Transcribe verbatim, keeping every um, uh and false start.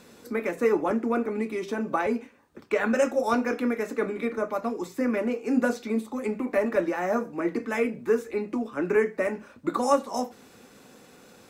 मैं कैसे one two one communication bye कैमरे को ऑन करके मैं कैसे कम्युनिकेट कर पाता हूं, उससे मैंने इन दस स्ट्रीम्स को इनटू टेन कर लिया है। Multiplied this into hundred ten because of